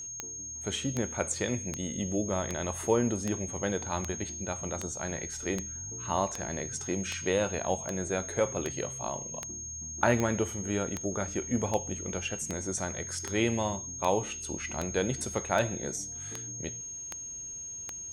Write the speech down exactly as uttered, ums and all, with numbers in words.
Verschiedene Patienten, die Iboga in einer vollen Dosierung verwendet haben, berichten davon, dass es eine extrem harte, eine extrem schwere, auch eine sehr körperliche Erfahrung war. Allgemein dürfen wir Iboga hier überhaupt nicht unterschätzen. Es ist ein extremer Rauschzustand, der nicht zu vergleichen ist mit